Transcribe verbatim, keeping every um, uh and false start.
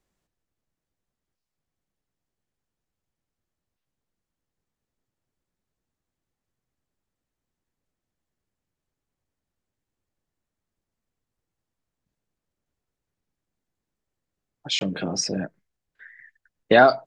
Das ist schon krass, ja. Ja,